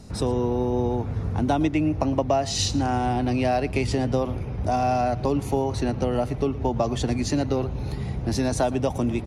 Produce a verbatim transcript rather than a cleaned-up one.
So, ang dami ding pangbabash na nangyari kay Senador uh, Tulfo, Senator Raffy Tulfo bago siya naging senador, na sinasabi daw convicted